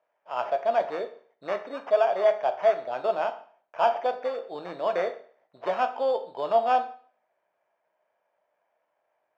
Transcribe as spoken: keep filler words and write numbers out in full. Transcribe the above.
आसकना के नेत्री चला रे कथा गांडोना खास करते उनी नोडे जहां को गोनोगान